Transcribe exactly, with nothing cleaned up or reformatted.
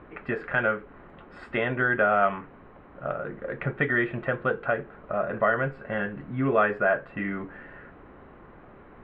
just kind of standard um, uh, configuration template type uh, environments and utilize that to